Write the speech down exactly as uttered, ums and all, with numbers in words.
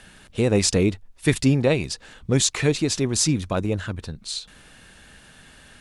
Here they stayed fifteen days, most courteously received by the inhabitants.